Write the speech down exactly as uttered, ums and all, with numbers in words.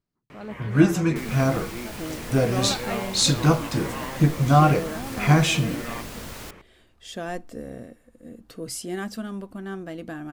rhythmic pattern that is seductive, hypnotic, passionate. شاید توصیه نتونم بکنم ولی بر من